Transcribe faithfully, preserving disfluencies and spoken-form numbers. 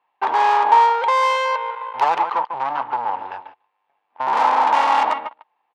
Dorico non ebbe molle.